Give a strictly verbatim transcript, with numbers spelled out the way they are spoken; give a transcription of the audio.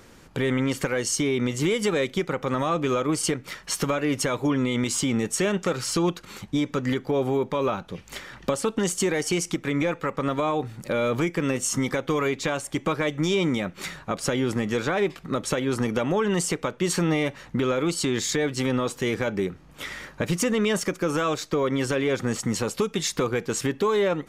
Прэм'ер-міністр Расіі Медведзева, які прапанаваў Беларусі стварыць агульны эмісійны цэнтр, суд і падліковую палату. Па сутнасці, расійскі прэм'ер прапанаваў э, выканаць некаторыя часткі пагаднення аб саюзнай дзяржаве, аб саюзных дамоўленасцях, падпісаныя Беларусію яшчэ ў дзевяностыя гады. Афіцыйны Менск адказаў, што незалежнасць не саступіць, што гэта святое